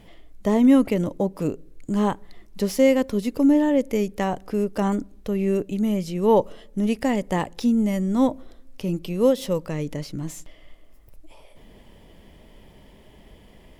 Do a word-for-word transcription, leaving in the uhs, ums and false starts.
大名家の奥が女性が閉じ込められていた空間というイメージを塗り替えた近年の研究を紹介いたします。